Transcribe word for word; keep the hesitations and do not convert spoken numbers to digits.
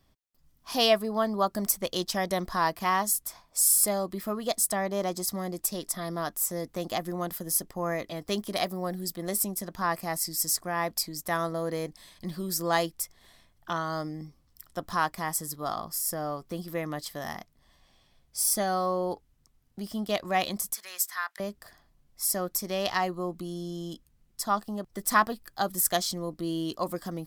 Hey everyone, welcome to the H R Den podcast. So before we get started, I just wanted to take time out to thank everyone for the support, and thank you to everyone who's been listening to the podcast, who's subscribed, who's downloaded, and who's liked um, the podcast as well. So thank you very much for that. So we can get right into today's topic. So today I will be talking, the topic of discussion will be overcoming